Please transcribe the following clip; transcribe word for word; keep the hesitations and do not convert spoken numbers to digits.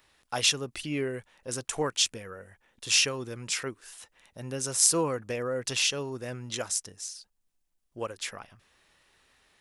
I shall appear as a torch-bearer to show them truth, and as a sword-bearer to show them justice. What a triumph.